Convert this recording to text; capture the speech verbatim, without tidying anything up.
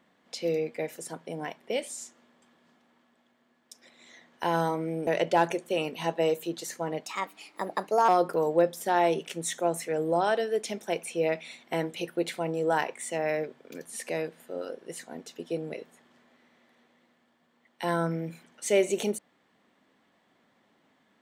to go for something like this. Um, a darker theme. However, if you just wanted to have um, a blog or a website, you can scroll through a lot of the templates here and pick which one you like. So let's go for this one to begin with. Um, so as you can see,